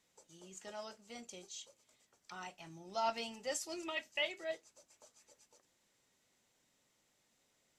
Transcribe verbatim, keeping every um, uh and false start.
He's going to look vintage. I am loving this one's my favorite.